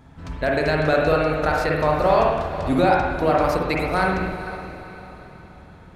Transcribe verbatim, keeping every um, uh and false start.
Dan dengan bantuan traction control juga keluar masuk tikungan